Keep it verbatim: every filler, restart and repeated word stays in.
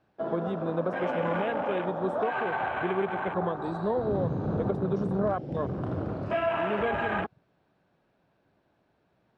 Подібний небезпечний момент від Востоку біля ворітівська команда. І знову якось не дуже зграбно.